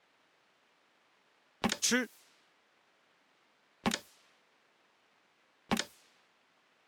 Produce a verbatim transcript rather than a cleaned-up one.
吃。